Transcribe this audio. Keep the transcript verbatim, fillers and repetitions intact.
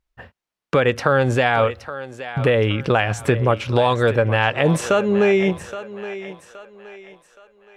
But it turns out, it turns out they lasted much longer than that, and suddenly, and suddenly, and suddenly